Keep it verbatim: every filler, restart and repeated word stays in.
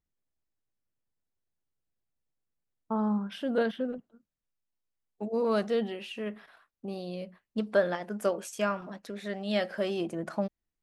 哦，是的，是的。不过这只是你你本来的走向嘛，就是你也可以就是通。